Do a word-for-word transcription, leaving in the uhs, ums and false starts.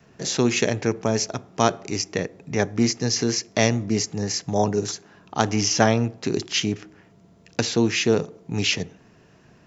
the social enterprise apart is that their businesses and business models are designed to achieve a social mission